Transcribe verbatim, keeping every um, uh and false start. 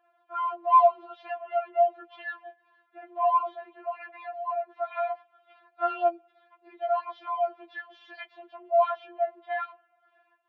Um, you can also, if you do six into Washington Town,